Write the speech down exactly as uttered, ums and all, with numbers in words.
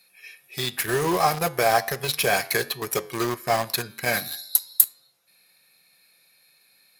He drew on the back of his jacket with a blue fountain pen.